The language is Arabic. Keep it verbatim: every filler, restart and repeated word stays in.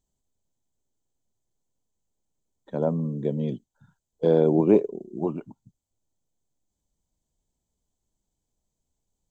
كلام جميل. آه وغير